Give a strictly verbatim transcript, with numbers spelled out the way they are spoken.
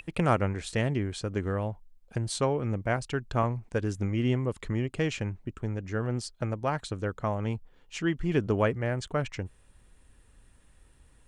"He cannot understand you," said the girl, and so in the bastard tongue that is the medium of communication between the Germans and the blacks of their colony, she repeated the white man's question.